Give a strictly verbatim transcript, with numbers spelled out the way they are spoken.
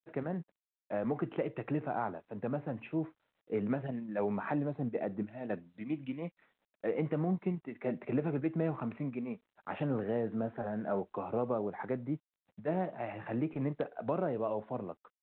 كمان آه، ممكن تلاقي التكلفه اعلى. فانت مثلا تشوف ال- مثلا لو محل مثلا بيقدمها لك ب مية جنيه، آه، انت ممكن تك- تكلفك البيت مية وخمسين جنيه عشان الغاز مثلا او الكهرباء والحاجات دي. ده هيخليك ان انت بره يبقى اوفر لك.